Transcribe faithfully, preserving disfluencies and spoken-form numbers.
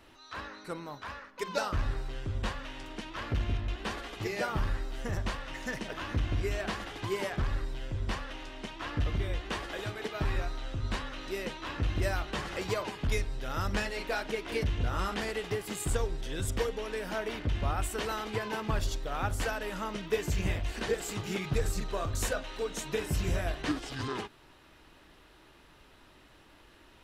Come on, get down. Get down. Yeah, yeah. Okay, are y'all ready about it? Yeah, yeah. Hey yo, get down, मैंने कहा कि get down मेरे देसी soldiers, कोई बोले हरीपा सलाम या नमस्कार, सारे हम देसी हैं, देसी घी देसी पक सब कुछ देसी है, देसी है।